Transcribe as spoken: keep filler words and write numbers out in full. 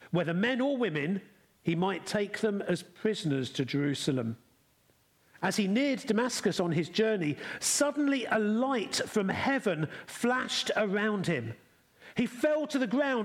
whether men or women, he might take them as prisoners to Jerusalem. As he neared Damascus on his journey, suddenly a light from heaven flashed around him. He fell to the ground